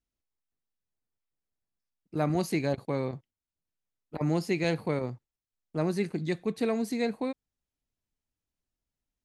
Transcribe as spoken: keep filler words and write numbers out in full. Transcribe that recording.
La música del juego. La música del juego. La música, yo escucho la música del juego.